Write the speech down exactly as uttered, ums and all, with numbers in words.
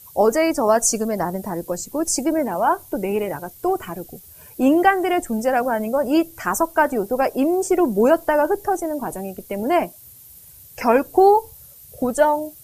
어제의 저와 지금의 나는 다를 것이고 지금의 나와 또 내일의 나가 또 다르고 인간들의 존재라고 하는 건 이 다섯 가지 요소가 임시로 모였다가 흩어지는 과정이기 때문에 결코 고정